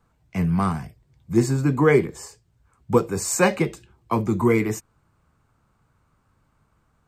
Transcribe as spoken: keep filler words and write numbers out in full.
and mine. This is the greatest. But the second of the greatest